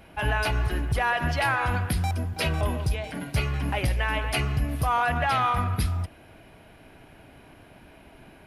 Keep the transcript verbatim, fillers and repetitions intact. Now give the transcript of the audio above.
Belong to Jaja. Oh yeah, I and I, Father.